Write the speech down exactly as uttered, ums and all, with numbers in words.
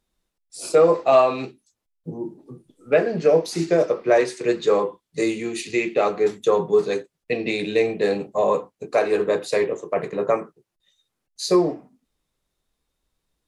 So, um, when a job seeker applies for a job, they usually target job boards like Indeed, LinkedIn, or the career website of a particular company. So,